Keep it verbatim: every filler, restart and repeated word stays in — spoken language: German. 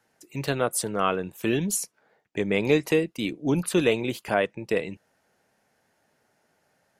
internationalen Films bemängelte die Unzulänglichkeiten der